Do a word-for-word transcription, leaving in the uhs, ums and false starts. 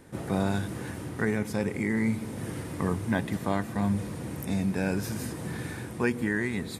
Uh, right outside of Erie, or not too far from, and uh, this is Lake Erie. It's